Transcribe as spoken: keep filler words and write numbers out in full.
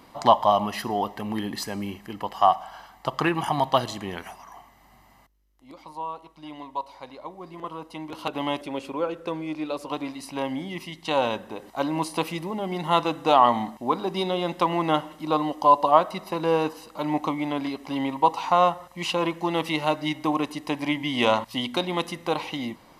أطلق مشروع التمويل الإسلامي في البطحاء. تقرير محمد طاهر جبريل الحوار. يحظى إقليم البطحاء لأول مرة بخدمات مشروع التمويل الأصغر الإسلامي في تشاد. المستفيدون من هذا الدعم والذين ينتمون إلى المقاطعات الثلاث المكونة لإقليم البطحاء يشاركون في هذه الدورة التدريبية. في كلمة الترحيب